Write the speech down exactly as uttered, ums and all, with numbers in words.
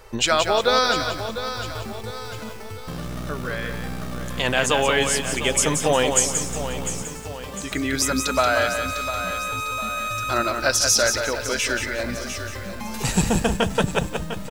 Job well done! Hooray. And as always, we get some points. You can use them to buy, I don't know, pesticide to kill fish or again.